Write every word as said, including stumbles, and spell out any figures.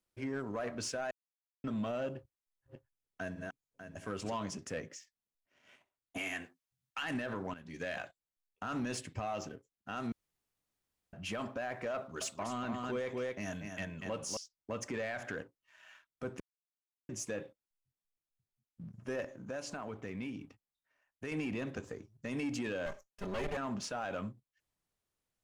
here right beside in the mud and, and for as long as it takes. And I never want to do that. I'm Mister Positive. I'm jump back up, respond, respond quick, quick and, and, and, and let's, let's get after it. But the kids that, that that's not what they need. They need empathy. They need you to, to lay down beside them,